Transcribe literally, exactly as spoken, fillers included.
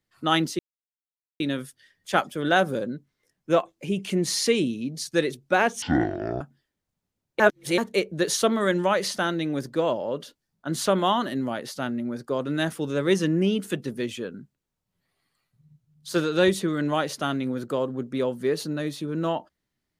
nineteen of chapter eleven, that he concedes that it's better that some are in right standing with God and some aren't in right standing with God, and therefore there is a need for division, so that those who are in right standing with God would be obvious, and those who are not